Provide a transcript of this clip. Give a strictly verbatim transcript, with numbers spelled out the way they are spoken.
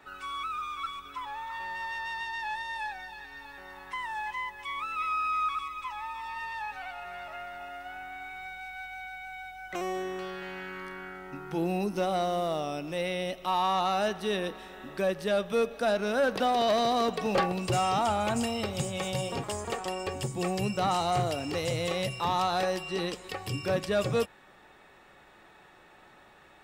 बूंदा ने आज गजब कर दो, बूंदा ने बूंदा ने आज गजब